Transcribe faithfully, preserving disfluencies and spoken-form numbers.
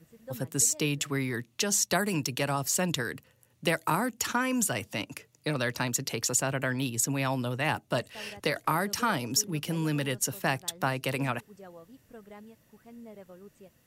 At the stage where you're just starting to get off-centered, there are times, I think, you know, there are times it takes us out at our knees, and we all know that, but there are times we can limit its effect by getting out.